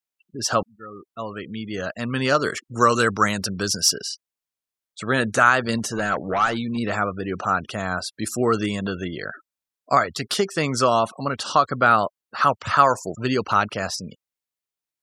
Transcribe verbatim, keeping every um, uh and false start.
is helping grow Elevate Media and many others grow their brands and businesses. So we're going to dive into that, why you need to have a video podcast before the end of the year. All right, to kick things off, I'm going to talk about how powerful video podcasting is.